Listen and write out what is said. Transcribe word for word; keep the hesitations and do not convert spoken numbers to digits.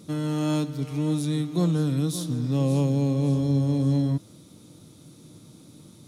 روزی گل صدا